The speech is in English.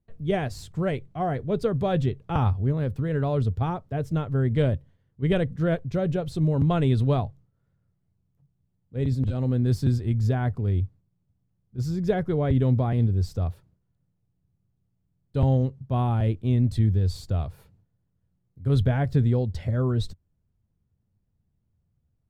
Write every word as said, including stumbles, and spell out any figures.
Yes, great. All right, what's our budget? Ah, we only have three hundred dollars a pop. That's not very good. We got to dr- dredge up some more money as well. Ladies and gentlemen, this is exactly, this is exactly why you don't buy into this stuff. Don't buy into this stuff. It goes back to the old terrorist